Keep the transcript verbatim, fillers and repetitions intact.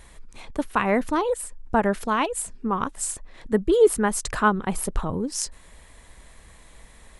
The fireflies, butterflies, moths, the bees must come, I suppose.